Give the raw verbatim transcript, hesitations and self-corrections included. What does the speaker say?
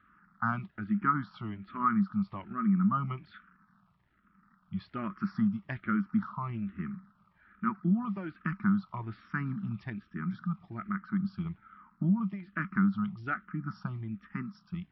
And as he goes through in time, he's going to start running in a moment, you start to see the echoes behind him. Now, all of those echoes are the same intensity. I'm just going to pull that back so we can see them. All of these echoes are exactly the same intensity